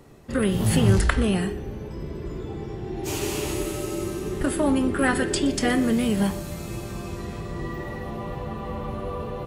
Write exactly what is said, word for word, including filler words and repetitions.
Field clear. Performing gravity turn maneuver.